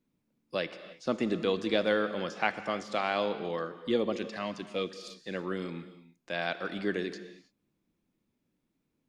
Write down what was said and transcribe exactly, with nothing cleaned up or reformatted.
like something to build together, almost hackathon style, or you have a bunch of talented folks in a room that are eager to